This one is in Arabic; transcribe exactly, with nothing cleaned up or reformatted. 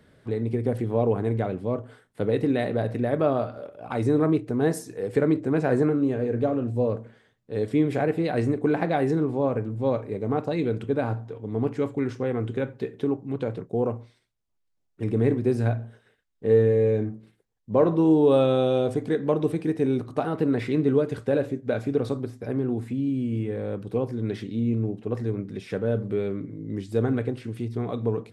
لان كده كده في فار وهنرجع للفار. فبقيت اللع- بقت اللعيبه عايزين رمي التماس، في رمي التماس عايزين ان يرجعوا للفار، في مش عارف ايه عايزين، كل حاجه عايزين الفار الفار. يا جماعه طيب انتوا كده هت... ما ماتش يقف كل شويه، ما انتوا كده بتقتلوا متعه الكوره، الجماهير بتزهق. آه، برضو آه، فكره برضو فكره القطاعات الناشئين دلوقتي اختلفت، بقى في دراسات بتتعمل وفي آه، بطولات للناشئين وبطولات لل- للشباب. آه، مش زمان ما كانش فيه اهتمام اكبر